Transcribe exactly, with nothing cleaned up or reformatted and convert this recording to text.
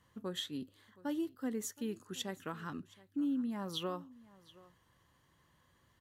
باشی و یک کالسکه کوچک را هم نیمی از راه